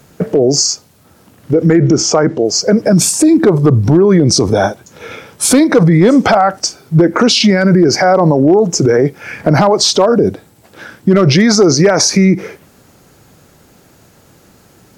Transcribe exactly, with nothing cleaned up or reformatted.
disciples that made disciples. And, and think of the brilliance of that. Think of the impact that Christianity has had on the world today and how it started. You know, Jesus, yes, he